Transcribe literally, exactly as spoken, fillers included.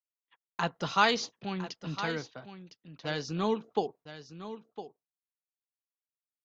At the highest point in Tarifa, there is no fort.